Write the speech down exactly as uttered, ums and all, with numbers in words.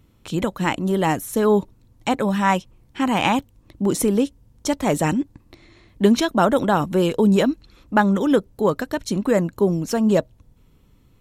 khí độc hại như là xê o, ét o hai, hát hai ét, bụi silic, chất thải rắn. Đứng trước báo động đỏ về ô nhiễm, bằng nỗ lực của các cấp chính quyền cùng doanh nghiệp,